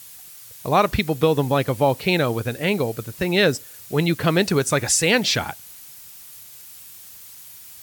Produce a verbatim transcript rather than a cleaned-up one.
A lot of people build them like a volcano with an angle, but the thing is, when you come into it, it's like a sand shot.